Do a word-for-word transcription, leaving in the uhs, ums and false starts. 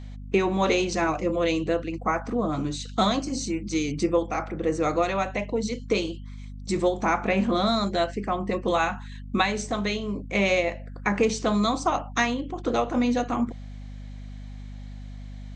Eu morei já, eu morei em Dublin quatro anos. Antes de, de, de voltar para o Brasil agora, eu até cogitei de voltar para a Irlanda, ficar um tempo lá, mas também é, a questão não só aí em Portugal também já está um